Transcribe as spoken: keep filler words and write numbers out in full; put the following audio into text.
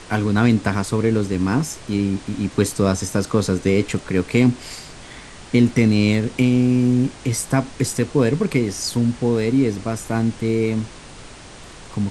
alguna ventaja sobre los demás y, y- y, pues todas estas cosas. De hecho, creo que el tener eh, esta, este poder, porque es un poder y es bastante, como